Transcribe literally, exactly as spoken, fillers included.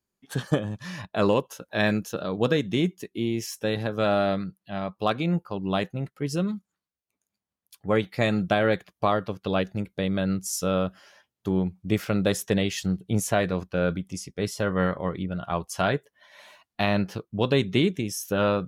a lot. And uh, what they did is they have a, a plugin called Lightning Prism, where you can direct part of the Lightning payments uh, to different destinations inside of the B T C Pay server or even outside. And what they did is uh,